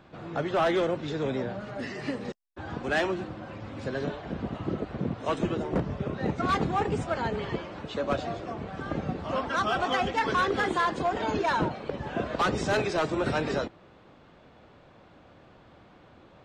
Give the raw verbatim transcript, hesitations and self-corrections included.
अभी तो आगे हो रहा हूँ, पीछे तो हो नहीं रहा। बुलाए मुझे, चला जाओ और कुछ बताओ। तो आज वोट किसको डालने आए? शहबाज शरीफ। तो आप बताइए क्या खान का साथ छोड़ रहे हैं या पाकिस्तान के साथ हूँ? मैं खान के साथ।